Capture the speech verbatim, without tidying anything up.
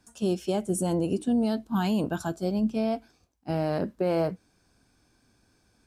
کیفیت زندگیتون میاد پایین، به خاطر اینکه به